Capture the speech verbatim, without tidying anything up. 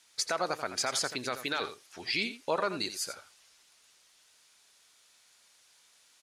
Estava a defensar-se fins al final, fugir o rendir-se.